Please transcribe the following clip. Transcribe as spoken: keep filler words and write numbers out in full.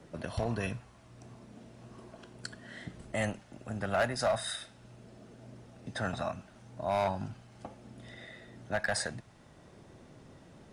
for the whole day. And when the light is off, it turns on. Um, like I said,